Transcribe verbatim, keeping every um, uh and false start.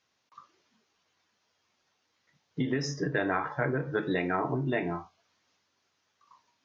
Die Liste der Nachteile wird länger und länger.